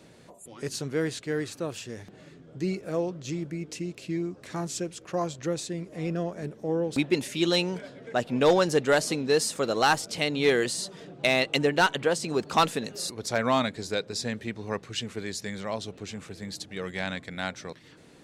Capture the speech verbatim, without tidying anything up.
It's some very scary stuff, Shay. The L G B T Q concepts, cross-dressing, anal and oral. We've been feeling like no one's addressing this for the last ten years, and, and they're not addressing it with confidence. What's ironic is that the same people who are pushing for these things are also pushing for things to be organic and natural.